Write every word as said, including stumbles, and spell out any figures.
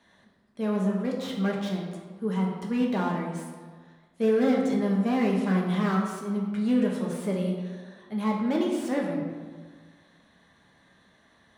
There was a rich merchant who had three daughters. They lived in a very fine house in a beautiful city and had many servants.